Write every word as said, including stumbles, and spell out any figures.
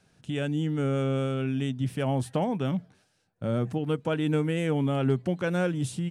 qui anime euh, les différents stands. Hein. Euh, pour ne pas les nommer, on a le Pont Canal ici